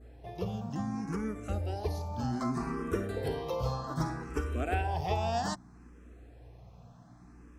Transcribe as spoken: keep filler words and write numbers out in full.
The neither of us do. But I have